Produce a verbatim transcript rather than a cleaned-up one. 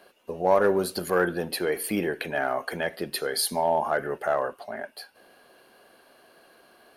The water was diverted into a feeder canal connected to a small hydropower plant.